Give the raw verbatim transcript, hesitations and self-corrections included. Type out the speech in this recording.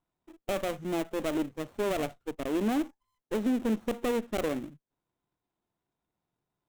La desnaturalització de les proteïnes és un concepte diferent.